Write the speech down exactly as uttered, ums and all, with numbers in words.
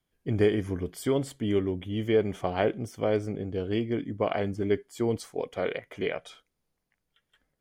In der Evolutionsbiologie werden Verhaltensweisen in der Regel über einen Selektionsvorteil erklärt.